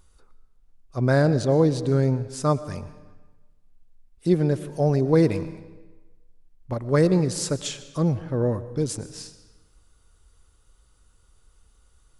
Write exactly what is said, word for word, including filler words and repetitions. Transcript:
A man is always doing something, even if only waiting. But waiting is such unheroic business.